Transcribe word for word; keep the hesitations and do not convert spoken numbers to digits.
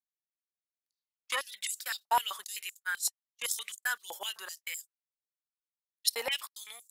Tu es le Dieu qui abat l'orgueil des princes. Tu es redoutable au roi de la terre. Je célèbre ton nom